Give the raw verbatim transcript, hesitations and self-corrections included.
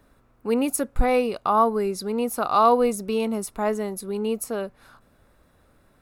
We need to pray always. We need to always be in his presence. We need to